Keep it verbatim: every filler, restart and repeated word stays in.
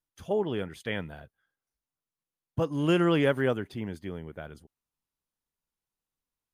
totally understand that. But literally every other team is dealing with that as well.